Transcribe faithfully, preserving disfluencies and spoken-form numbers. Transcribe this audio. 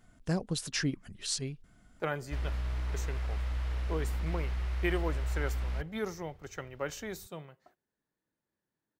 That was the treatment, you see. Транзитных кошельков. То есть мы переводим средства на биржу, причем небольшие суммы.